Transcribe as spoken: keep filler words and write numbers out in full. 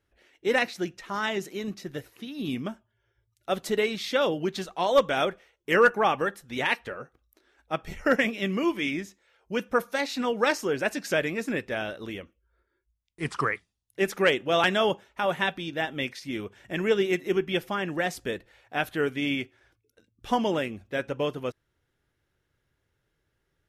it actually ties into the theme of today's show, which is all about Eric Roberts, the actor, appearing in movies with professional wrestlers. That's exciting, isn't it, uh, Liam? It's great. It's great. Well, I know how happy that makes you. And really, it, it would be a fine respite after the pummeling that the both of us